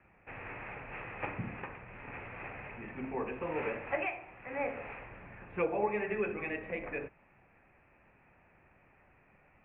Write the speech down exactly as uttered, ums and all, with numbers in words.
You scoot forward just a little bit. Okay, I'm in. So what we're going to do is we're going to take this